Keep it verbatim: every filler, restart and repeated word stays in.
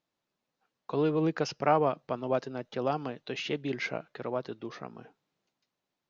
Коли велика справа – панувати над тілами, то ще більша – керувати душами.